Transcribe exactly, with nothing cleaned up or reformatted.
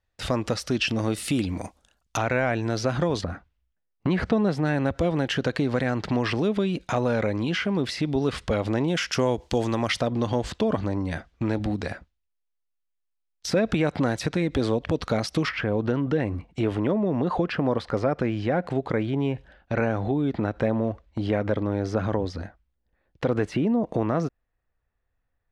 фантастичного фільму, а реальна загроза. Ніхто не знає напевне, чи такий варіант можливий, але раніше ми всі були впевнені, що повномасштабного вторгнення не буде. Це п'ятнадцятий епізод подкасту «Ще один день», і в ньому ми хочемо розказати, як в Україні реагують на тему ядерної загрози. Традиційно у нас